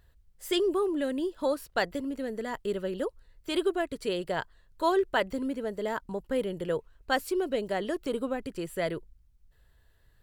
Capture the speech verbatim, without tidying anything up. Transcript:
సింగ్భూమ్లోని hose పద్దెనిమిది వందల ఇరవైలో తిరుగుబాటు చేయగా, కోల్ పద్దెనిమిది వందల ముప్పై రెండులో పశ్చిమ బెంగాల్లో తిరుగుబాటు చేశారు.